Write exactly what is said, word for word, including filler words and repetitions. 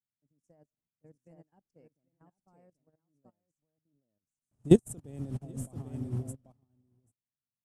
He says there's been an uptick in house fires where he lives. This abandoned home behind me was behind